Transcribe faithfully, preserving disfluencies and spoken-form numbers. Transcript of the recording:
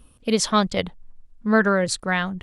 It is haunted. Murderer's ground.